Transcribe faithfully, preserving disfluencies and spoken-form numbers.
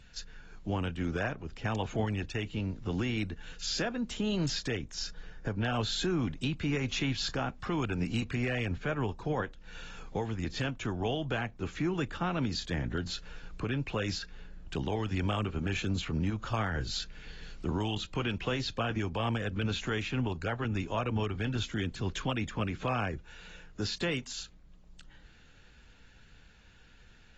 want to do that, with California taking the lead. seventeen states have now sued E P A Chief Scott Pruitt in the E P A and federal court over the attempt to roll back the fuel economy standards put in place to lower the amount of emissions from new cars. The rules put in place by the Obama administration will govern the automotive industry until twenty twenty-five. The states